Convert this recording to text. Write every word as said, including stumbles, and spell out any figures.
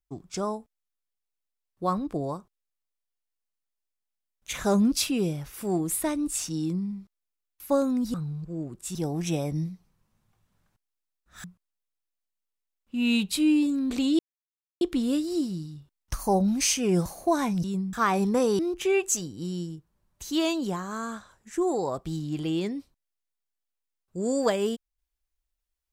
煮粥。王勃。城阙辅三秦，风应五九人。与君离别意，同是宦阴。海内知己，天涯若比邻。无为